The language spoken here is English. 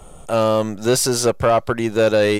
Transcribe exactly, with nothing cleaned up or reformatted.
Um, this is a property that I